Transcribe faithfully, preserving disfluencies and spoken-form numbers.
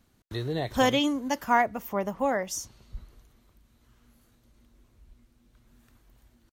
Do the next Putting one. the cart before the horse.